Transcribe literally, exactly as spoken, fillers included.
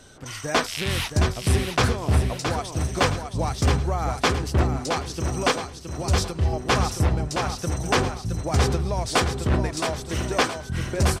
That's it. I've seen them come, I've watched them go, watched them ride, watched them blow, watched them all blossom and watched them grow, watched the lawsuits when they lost the dough.